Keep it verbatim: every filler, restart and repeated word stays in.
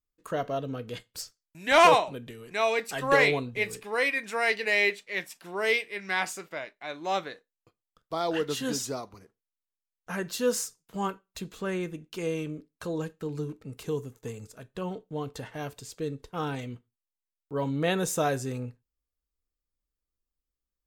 crap out of my games. No! I don't want to do it. No, it's great. It's it. great in Dragon Age. It's great in Mass Effect. I love it. BioWare does just, a good job with it. I just want to play the game, collect the loot, and kill the things. I don't want to have to spend time romanticizing